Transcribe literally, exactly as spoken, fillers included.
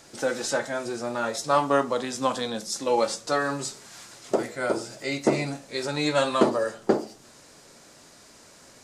thirty seconds is a nice number, but it's not in its lowest terms, because eighteen is an even number.